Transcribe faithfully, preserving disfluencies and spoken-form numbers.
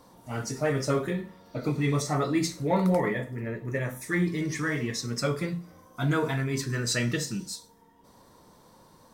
And to claim a token, a company must have at least one warrior within a three inch radius of a token, and no enemies within the same distance.